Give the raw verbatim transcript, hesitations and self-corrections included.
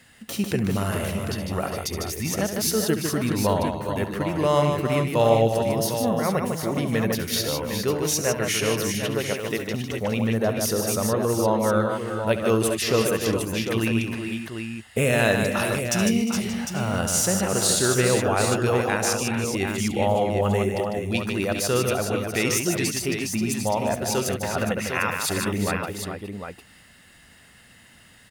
Keep in mind, Rocketeers, these episodes are pretty long. They're pretty long, pretty involved. They listen around like forty minutes or so. And go listen to their shows. They're usually like a fifteen to twenty minute episode. Some are a little longer, like those shows that do weekly. And I did uh, send out a survey a while ago asking if you all wanted weekly episodes. I would basically just take these long episodes and cut them in half, so you're getting like